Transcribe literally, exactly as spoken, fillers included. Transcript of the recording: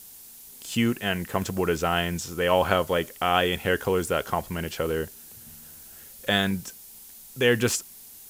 cute and comfortable designs. They all have like eye and hair colors that complement each other, and they're just